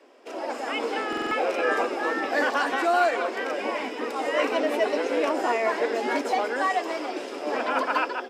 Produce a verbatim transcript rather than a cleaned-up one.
I'm going to set the tree on fire. It takes about a minute.